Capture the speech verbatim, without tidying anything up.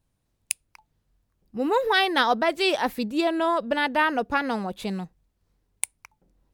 Mumu hwan na ɔbɛgye afidie no benada anɔpa nɔnwɔtwe no.